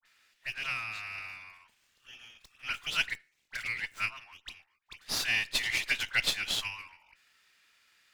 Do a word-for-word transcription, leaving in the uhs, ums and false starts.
ed era una cosa che terrorizzava molto molto. Se ci riuscite a giocarci da solo,